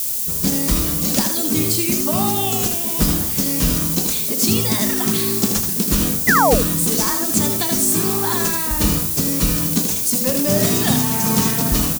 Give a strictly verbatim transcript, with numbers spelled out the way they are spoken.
Dall'anticipo deciderà se la concetta sua si fermerà.